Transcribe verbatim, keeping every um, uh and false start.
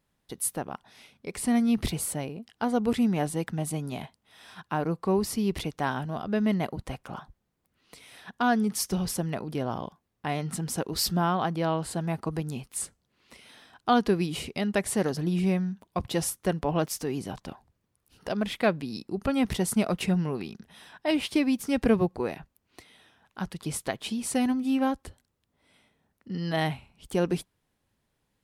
Představa, jak se na ní přiseji a zabořím jazyk mezi ně a rukou si ji přitáhnu, aby mi neutekla. Ale nic z toho jsem neudělal a jen jsem se usmál a dělal jsem jakoby nic. Ale to víš, jen tak se rozhlížím, občas ten pohled stojí za to. Ta mrška ví úplně přesně, o čem mluvím a ještě víc mě provokuje. A to ti stačí se jenom dívat? Ne, chtěl bych